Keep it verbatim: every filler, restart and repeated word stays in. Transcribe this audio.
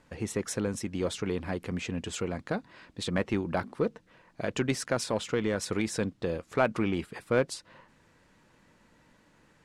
His Excellency the Australian High Commissioner to Sri Lanka, Mister Matthew Duckworth, uh, to discuss Australia's recent uh, flood relief efforts.